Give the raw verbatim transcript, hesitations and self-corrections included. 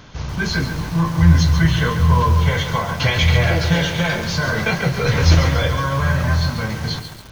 Listen, we're, we're in this police show called Cash Car. Cash Cab. Cash Cab, sorry. That's all right. We're allowed to have somebody.